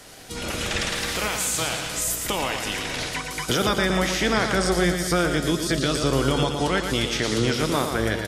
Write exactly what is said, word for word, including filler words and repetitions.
Трасса сто один. Женатые мужчины, оказывается, ведут себя за рулем аккуратнее, чем неженатые.